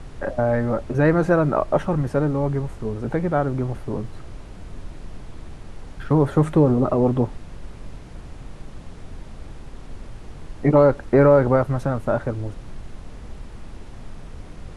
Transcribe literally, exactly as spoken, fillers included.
ايوه، زي مثلا اشهر مثال اللي هو جيم اوف ثرونز، انت كده عارف جيم اوف ثرونز. شوف شفته ولا لا برضه؟ ايه رايك ايه رايك بقى في مثلا في اخر موسم؟